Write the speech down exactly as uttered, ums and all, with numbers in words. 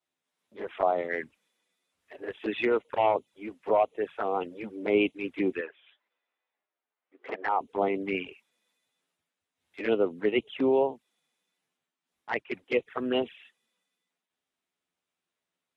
you're fired, and this is your fault, you brought this on, you made me do this. You cannot blame me. Do you know the ridicule I could get from this?